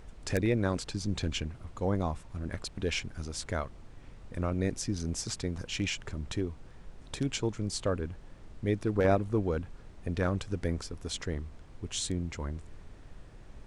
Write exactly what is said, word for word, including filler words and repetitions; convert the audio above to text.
Teddy announced his intention of going off on an expedition as a scout, and on Nancy's insisting that she should come too, the two children started, made their way out of the wood, and down to the banks of the stream, which soon joined.